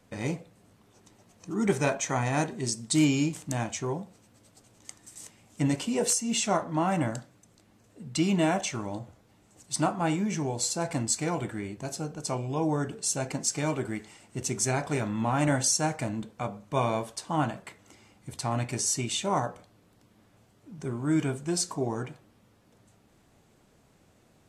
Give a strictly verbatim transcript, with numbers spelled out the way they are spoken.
Okay. The root of that triad is D natural. In the key of C sharp minor, D natural is not my usual second scale degree. That's a, that's a lowered second scale degree. It's exactly a minor second above tonic. If tonic is C sharp, the root of this chord